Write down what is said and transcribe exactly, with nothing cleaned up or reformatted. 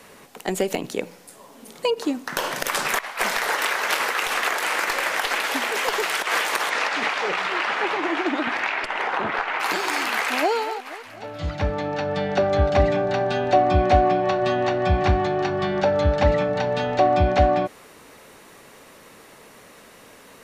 and say thank you. Thank you.